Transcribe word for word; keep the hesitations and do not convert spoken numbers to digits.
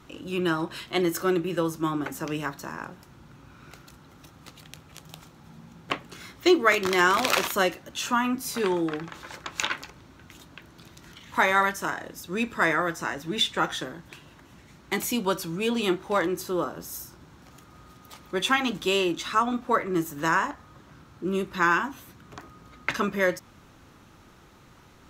you know, and it's going to be those moments that we have to have. I think right now it's like trying to prioritize, reprioritize, restructure, and see what's really important to us. We're trying to gauge how important is that new path compared to